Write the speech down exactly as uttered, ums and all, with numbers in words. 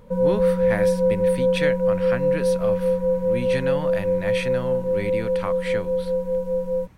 Wolf has been featured on hundreds of regional and national radio talk shows.